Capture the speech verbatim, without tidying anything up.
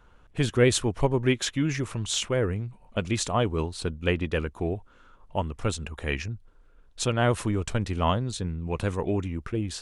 "His Grace will probably excuse you from swearing, at least I will," said Lady Delacour, "on the present occasion. So now for your twenty lines, in whatever order you please."